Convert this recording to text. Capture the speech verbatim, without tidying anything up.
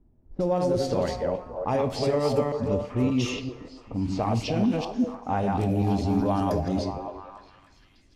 So what's the story here? I observed the previous consumption. I've been using one of these